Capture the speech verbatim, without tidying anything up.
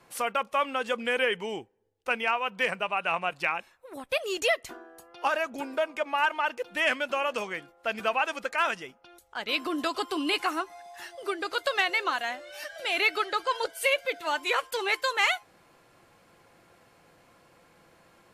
सटब तब न जब नेरे अबू तनियावत देह दबा दा हमार जान। What an idiot. अरे गुंडन के मार मार के देह में दर्द हो गई, तनी दबा दे तो का हो जाई। अरे गुंडों को तुमने कहा, गुंडों को तो मैंने मारा है। मेरे गुंडों को मुझसे ही पिटवा दिया, तुम्हें तो मैं